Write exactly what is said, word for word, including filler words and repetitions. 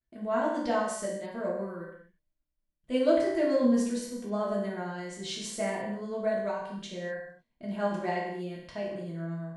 And while the dolls said never a word, they looked at their little mistress with love in their eyes as she sat in the little red rocking chair and held Raggedy Ann tightly in her arms.